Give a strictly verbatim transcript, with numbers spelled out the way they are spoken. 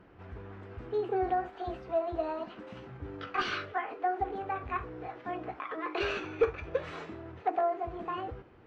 These noodles taste really good. For those of you that got, for, the, for those of you guys